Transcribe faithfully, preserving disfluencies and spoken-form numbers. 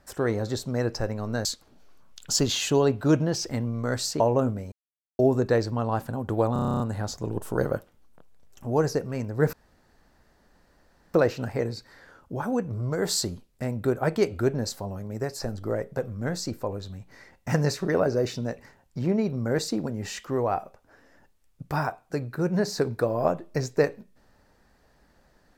three. I was just meditating on this. It says, surely goodness and mercy follow me all the days of my life, and I'll dwell in the house of the Lord forever. What does that mean? The revelation I had is, why would mercy and good, I get goodness following me, that sounds great, but mercy follows me. And this realization that you need mercy when you screw up. But the goodness of God is that